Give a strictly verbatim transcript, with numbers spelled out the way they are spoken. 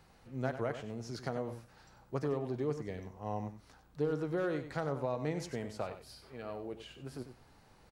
in that direction, and this is kind of what they were able to do with the game. Um, they're the very kind of uh, mainstream sites, you know, which this is